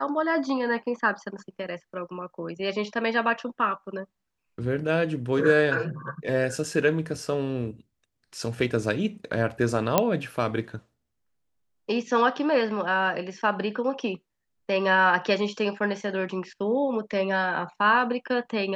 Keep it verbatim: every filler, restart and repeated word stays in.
dá uma olhadinha, né? Quem sabe você não se interessa por alguma coisa. E a gente também já bate um papo, né? Verdade, boa ideia. É, essas cerâmicas são, são feitas aí? É artesanal ou é de fábrica? E são aqui mesmo, a- eles fabricam aqui. Tem a, aqui a gente tem o fornecedor de insumo, tem a, a fábrica, tem